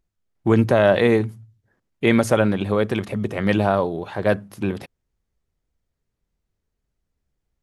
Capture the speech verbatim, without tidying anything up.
وانت ايه ايه مثلا الهوايات اللي بتحب تعملها وحاجات اللي